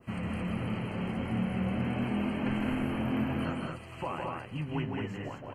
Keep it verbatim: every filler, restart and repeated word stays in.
Fine, you win this one.